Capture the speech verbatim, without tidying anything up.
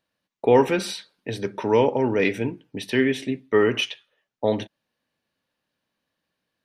Corvus is the crow or raven mysteriously perched on the